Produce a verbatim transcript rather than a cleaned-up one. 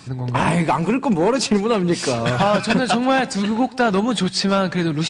건가요? 아, 이거 안 그럴 건 뭐하러 질문합니까? 아, 저는 정말 두 곡 다 너무 좋지만 그래도 루시